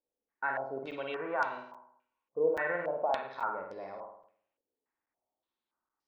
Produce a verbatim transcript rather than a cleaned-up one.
อ่านหนังสือพิมพ์วันนี้หรือยังรู้ไหมเรื่องน้องปลายเป็นข่าวใหญ่ไปแล้ว